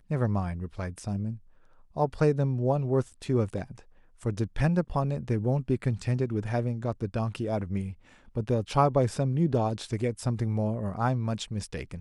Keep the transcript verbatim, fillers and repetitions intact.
"Never mind," replied Simon. "I'll play them one worth two of that, for depend upon it they won't be contented with having got the donkey out of me, but they'll try by some new dodge to get something more, or I'm much mistaken."